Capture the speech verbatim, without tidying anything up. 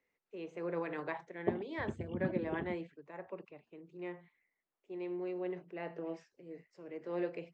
Sí, seguro, bueno, gastronomía, seguro que la van a disfrutar porque Argentina tiene muy buenos platos, eh, sobre todo lo que es